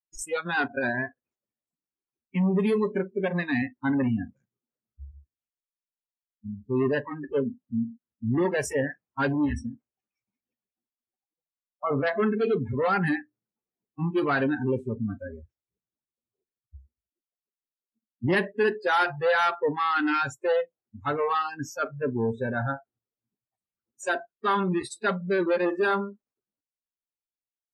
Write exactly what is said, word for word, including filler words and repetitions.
सेवा में आता है, इंद्रियों को तृप्त करने में आनंद नहीं आता। तो ये वैकुंठ के लोग ऐसे हैं, आदमी ऐसे हैं, और वैकुंठ के जो भगवान हैं उनके बारे में अगले श्लोक में बताया गया। यत्र चाद्यापमानास्ते भगवान शब्द गोचरः सत्वं विष्टभ्य विरजम